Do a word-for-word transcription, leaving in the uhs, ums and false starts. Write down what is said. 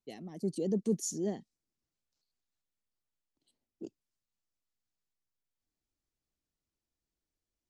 钱嘛，就觉得不值。